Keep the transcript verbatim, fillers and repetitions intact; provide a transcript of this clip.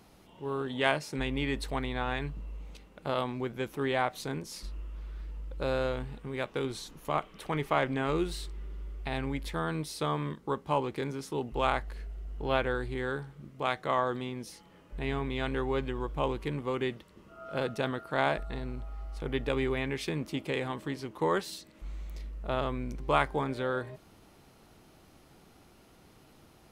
were yes, and they needed twenty-nine um, with the three absents. Uh, and we got those twenty-five no's, and we turned some Republicans. This little black letter here, black R, means Naomi Underwood, the Republican, voted uh, Democrat, and so did W. Anderson and T K Humphreys, of course. Um, the black ones are